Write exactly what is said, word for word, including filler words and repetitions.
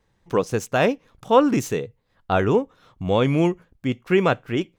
প্ৰচেষ্টাই ফল দিছে আৰু মই মোৰ পিতৃ-মাতৃক